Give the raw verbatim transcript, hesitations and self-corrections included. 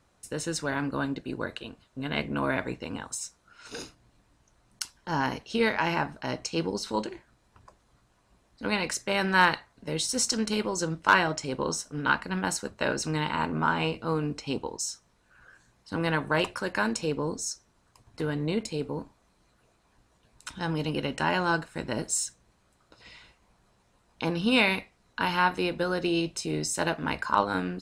This is where I'm going to be working. I'm going to ignore everything else. Uh, here I have a tables folder. So I'm going to expand that. There's system tables and file tables. I'm not going to mess with those. I'm going to add my own tables. So I'm going to right click on tables, do a new table. I'm going to get a dialog for this. And here I have the ability to set up my columns,